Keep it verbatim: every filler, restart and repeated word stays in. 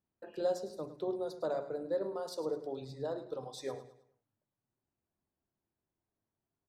clases nocturnas para aprender más sobre publicidad y promoción.